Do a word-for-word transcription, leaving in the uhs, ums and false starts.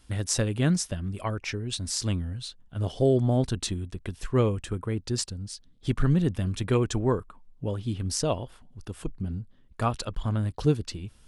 and had set against them the archers and slingers, and the whole multitude that could throw to a great distance, he permitted them to go to work, while he himself, with the footmen, got upon an acclivity,